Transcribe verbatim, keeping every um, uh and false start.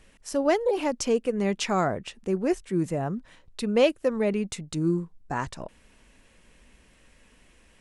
So when they had taken their charge, they withdrew them to make them ready to do battle.